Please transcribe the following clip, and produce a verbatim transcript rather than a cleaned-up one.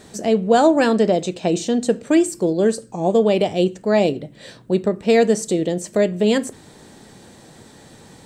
a well-rounded education to preschoolers all the way to eighth grade. We prepare the students for advanced